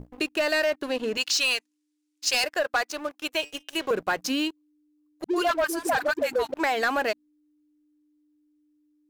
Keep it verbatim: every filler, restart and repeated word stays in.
ती केल्या रे तुवें ही रिक्षेंत. शॅर करपाची म्हूण कितें इतली भरपाची? कुला वचून सारको तेगोवंक मेळना मरे.